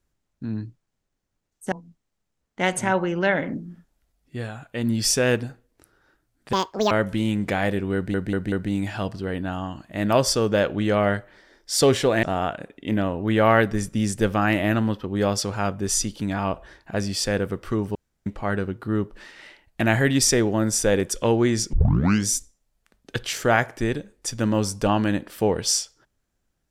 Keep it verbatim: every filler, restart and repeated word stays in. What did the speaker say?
Mm. So that's how we learn. Yeah. And you said that we are being guided, we're, be, we're being helped right now. And also that we are social, uh, you know, we are this, these divine animals, but we also have this seeking out, as you said, of approval, being part of a group. And I heard you say once that it's always, always attracted to the most dominant force.